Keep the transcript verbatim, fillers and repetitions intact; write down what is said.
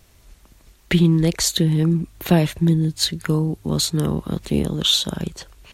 being next to him five minutes ago was now at the other side.